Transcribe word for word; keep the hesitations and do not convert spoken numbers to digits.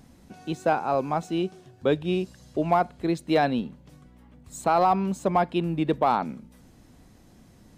Isa Al-Masih bagi umat Kristiani. Salam semakin di depan.